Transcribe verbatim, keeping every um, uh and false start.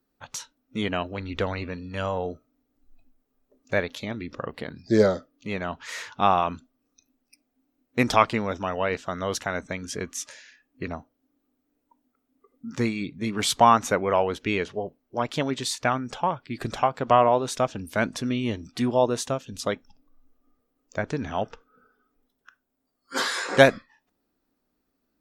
you know, when you don't even know that it can be broken. Yeah. You know, um, in talking with my wife on those kind of things, it's, you know, the the response that would always be is, well, why can't we just sit down and talk? You can talk about all this stuff and vent to me and do all this stuff. And it's like, that didn't help. That